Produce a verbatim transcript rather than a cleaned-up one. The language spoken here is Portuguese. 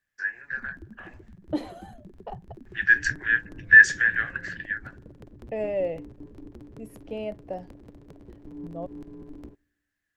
ainda, né? Então, comida desce melhor no frio, né? É, esquenta. Nossa.